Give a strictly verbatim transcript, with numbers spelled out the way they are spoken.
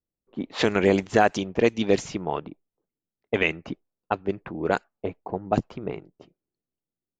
sono realizzati in tre diversi modi: eventi, avventura e combattimenti.